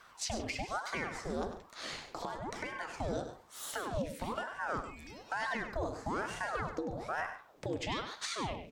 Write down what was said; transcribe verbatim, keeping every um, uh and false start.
就是二河，宽开的河，细肥的河，二渡河还要渡河，不知海